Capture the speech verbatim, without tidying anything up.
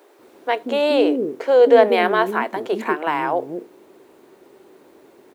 แม็กกี้คือเดือนนี้มาสายตั้งกี่ครั้งแล้ว